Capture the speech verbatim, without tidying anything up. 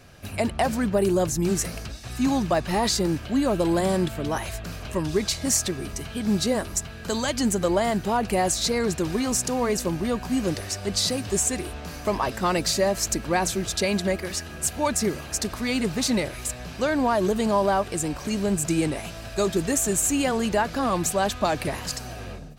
And everybody loves music. Fueled by passion, we are the land for life. From rich history to hidden gems, the Legends of the Land podcast shares the real stories from real Clevelanders that shape the city. From iconic chefs to grassroots changemakers, sports heroes to creative visionaries. Learn why living all out is in Cleveland's D N A. Go to thisiscle.com slash podcast.